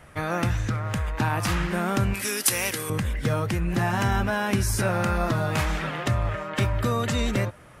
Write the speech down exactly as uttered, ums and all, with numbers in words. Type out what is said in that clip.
아직 넌 그대로 여기 남아있어. 잊고 지냈